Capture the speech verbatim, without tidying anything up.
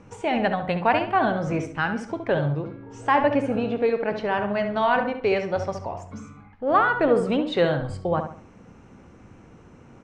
Se você ainda não tem quarenta anos e está me escutando, saiba que esse vídeo veio para tirar um enorme peso das suas costas. Lá pelos vinte anos ou até